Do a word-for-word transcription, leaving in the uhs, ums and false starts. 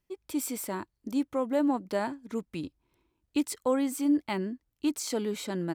थीसिसआ the problem of the rupee: it's origin and it's सल्यूशनमोन।